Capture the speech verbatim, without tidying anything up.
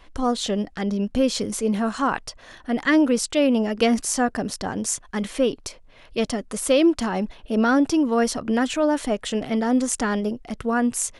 repulsion and impatience in her heart, an angry straining against circumstance and fate, yet at the same time a mounting voice of natural affection and understanding at once